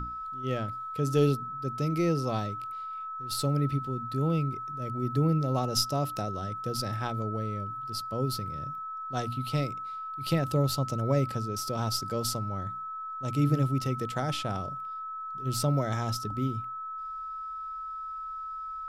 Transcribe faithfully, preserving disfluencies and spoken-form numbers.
Yeah, because there's the thing is like there's so many people doing like we're doing a lot of stuff that like doesn't have a way of disposing it. Like you can't you can't throw something away because it still has to go somewhere. Like even if we take the trash out, there's somewhere it has to be.